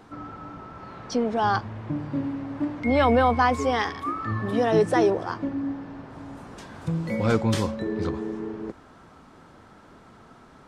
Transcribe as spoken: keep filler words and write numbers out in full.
青川，你有没有发现你越来越在意我了？我还有工作，你走吧。